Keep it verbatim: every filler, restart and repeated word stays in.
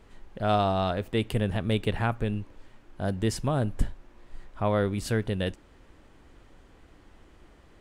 uh, if they can ha make it happen uh, this month, how are we certain that